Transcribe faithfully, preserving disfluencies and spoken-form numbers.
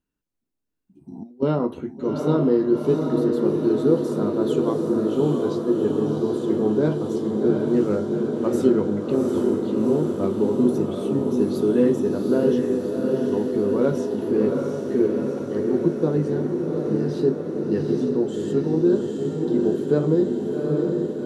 Ouais, un truc comme ça, mais le fait que ce soit deux heures, ça rassure un peu les gens d'acheter des résidences secondaires parce qu'ils peuvent venir euh, passer leur week-end tranquillement. À Bordeaux, c'est le sud, c'est le soleil, c'est la plage. Donc euh, voilà, ce qui fait qu'il y a beaucoup de Parisiens qui achètent des résidences secondaires qui vont fermer